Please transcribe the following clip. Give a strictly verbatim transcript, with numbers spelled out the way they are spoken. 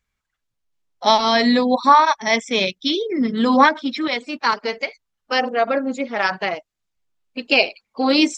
अ, लोहा ऐसे है कि लोहा खींचू ऐसी ताकत है, पर रबड़ मुझे हराता है। ठीक है। कोई